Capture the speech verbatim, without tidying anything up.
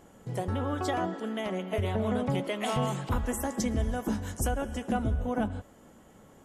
Tanuja punere ere mono que tengo a pesar chino love saroti kamukura